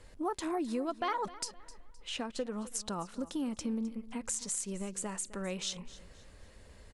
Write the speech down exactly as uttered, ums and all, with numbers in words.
"What are you about?" shouted Rostov, looking at him in an ecstasy of exasperation.